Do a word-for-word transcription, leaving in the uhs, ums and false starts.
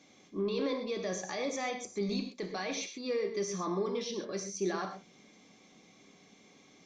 Nehmen wir das allseits beliebte Beispiel des harmonischen Oszillators.